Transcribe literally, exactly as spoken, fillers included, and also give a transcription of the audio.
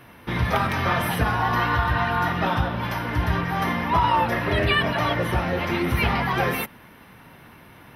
Papasama, all the way, all the side,